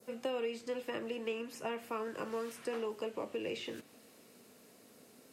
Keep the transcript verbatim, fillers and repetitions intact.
of the original family names are found amongst the local population.